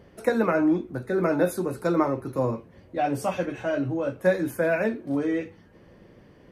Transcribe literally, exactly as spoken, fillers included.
بتكلم عن مين؟ بتكلم عن نفسي وبتكلم عن القطار. يعني صاحب الحال هو تاء الفاعل و